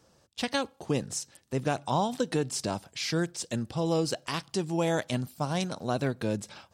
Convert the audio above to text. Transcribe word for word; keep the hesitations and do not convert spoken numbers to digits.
Check out Quince. They've got all the good stuff, shirts and polos, activewear, and fine leather goods,